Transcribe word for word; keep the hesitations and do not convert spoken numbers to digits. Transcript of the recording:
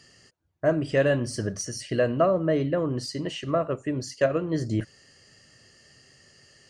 Amek ara nesbedd tasekla-nneɣ ma yella ur nessin acemma ɣef yimeskaren i as-d-yefka.